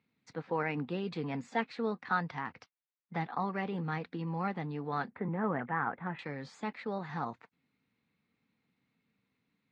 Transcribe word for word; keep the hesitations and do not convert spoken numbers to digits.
before engaging in sexual contact. That already might be more than you want to know about Usher's sexual health.